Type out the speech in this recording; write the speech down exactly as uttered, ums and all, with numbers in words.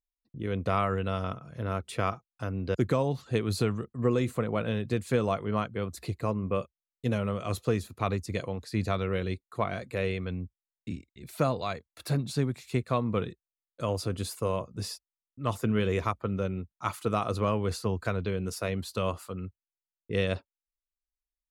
you and Dara in our in our chat, and uh, the goal, it was a r- relief when it went, and it did feel like we might be able to kick on. But you know, and I was pleased for Paddy to get one because he'd had a really quiet game, and he, it felt like potentially we could kick on. But it also just thought this nothing really happened. Then after that as well, we're still kind of doing the same stuff, and yeah.